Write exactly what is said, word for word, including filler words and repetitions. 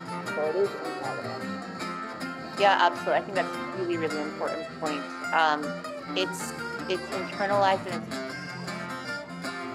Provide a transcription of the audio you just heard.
So it is internal. Yeah, absolutely. I think that's a really, really important point. Um, it's it's internalized and it's